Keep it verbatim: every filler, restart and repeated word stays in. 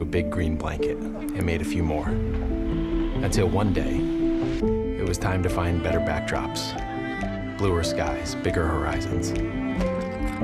a big green blanket and made a few more. Until one day, it was time to find better backdrops, bluer skies, bigger horizons.